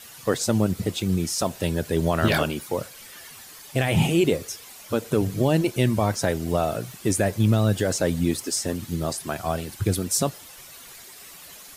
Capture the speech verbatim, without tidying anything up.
or someone pitching me something that they want our yeah. money for. And I hate it. But the one inbox I love is that email address I use to send emails to my audience. Because when some